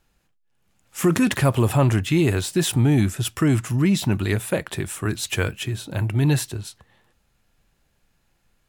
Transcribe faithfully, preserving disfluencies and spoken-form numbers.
For a good couple of hundred years, this move has proved reasonably effective for its churches and ministers.